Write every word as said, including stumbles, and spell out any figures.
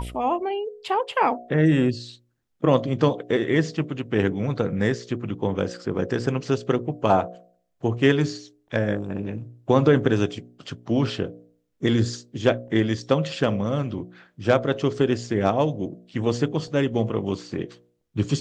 forma e tchau, tchau. É isso. Pronto, então, e- esse tipo de pergunta, nesse tipo de conversa que você vai ter, você não precisa se preocupar, porque eles, é, quando a empresa te, te puxa, eles já eles estão te chamando já para te oferecer algo que você considere bom para você.